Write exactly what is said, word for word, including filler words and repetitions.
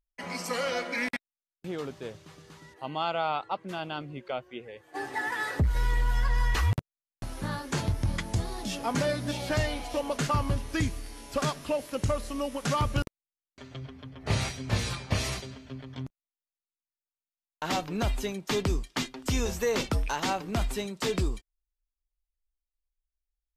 ही उड़ते, हमारा अपना नाम ही काफी है। I made the change from a common thief to up close and personal with Robin. I have nothing to do. Tuesday, I have nothing to do.